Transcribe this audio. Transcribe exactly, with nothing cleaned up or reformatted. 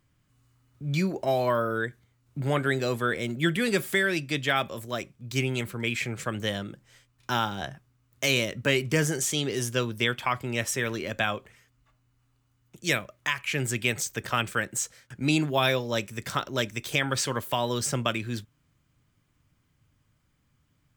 you are wandering over and you're doing a fairly good job of like getting information from them. Uh, and, but it doesn't seem as though they're talking necessarily about, you know, actions against the conference. Meanwhile, like the, like the camera sort of follows somebody who's